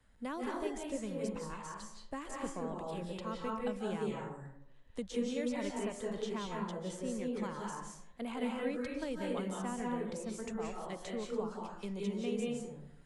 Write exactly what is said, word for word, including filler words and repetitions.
Now that Thanksgiving was past, basketball became the topic of the hour. The juniors had accepted the challenge of the senior class and had agreed to play them on Saturday, December twelfth at two o'clock in the gymnasium.